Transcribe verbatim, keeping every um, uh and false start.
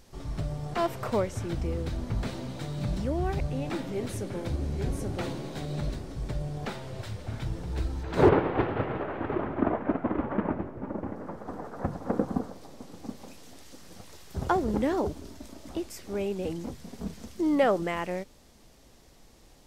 Of course you do. You're invincible, invincible. Oh no, it's raining. No matter.